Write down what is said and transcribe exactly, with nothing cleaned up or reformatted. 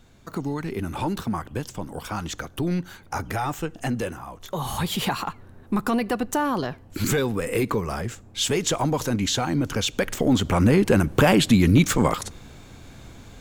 wakker worden in een handgemaakt bed van organisch katoen, agave en dennenhout. Oh ja, maar kan ik dat betalen? Veel bij Ecolife. Zweedse ambacht en design met respect voor onze planeet en een prijs die je niet verwacht.